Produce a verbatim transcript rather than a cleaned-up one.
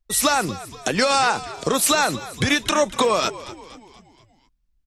Руслан, алло, Руслан, бери трубку.